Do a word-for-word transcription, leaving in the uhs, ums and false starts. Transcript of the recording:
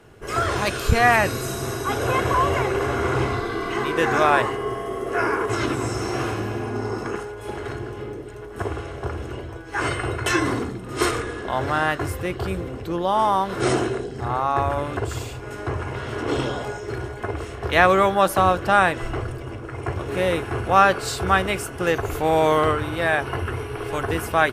I can't. I can't hold it. Neither do I. Oh man, it's taking too long. Ouch. Yeah, we're almost out of time. Okay, watch my next clip for, yeah, for this fight.